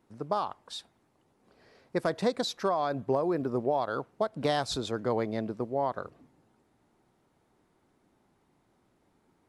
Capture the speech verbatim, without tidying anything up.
the box. If I take a straw and blow into the water, what gases are going into the water?